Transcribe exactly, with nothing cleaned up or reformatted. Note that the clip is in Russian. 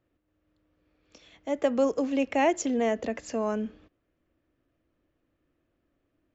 Это был увлекательный аттракцион.